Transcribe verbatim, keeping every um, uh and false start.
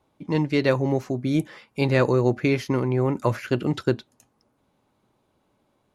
Begegnen wir der Homophobie in der Europäischen Union auf Schritt und Tritt.